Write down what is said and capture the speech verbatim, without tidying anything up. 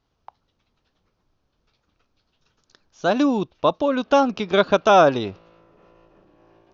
салют по полю танки грохотали